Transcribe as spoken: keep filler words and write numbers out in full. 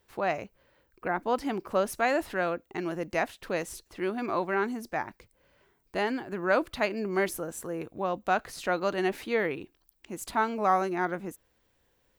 Fue grappled him close by the throat and with a deft twist threw him over on his back. Then the rope tightened mercilessly while Buck struggled in a fury, his tongue lolling out of his...